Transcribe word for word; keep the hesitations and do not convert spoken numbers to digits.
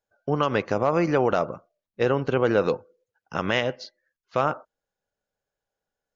Un home cavava i llaurava: era un treballador. Amb ets fa